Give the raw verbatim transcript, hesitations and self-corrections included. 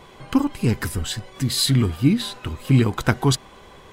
πρώτη έκδοση της συλλογής το χίλια οκτακόσια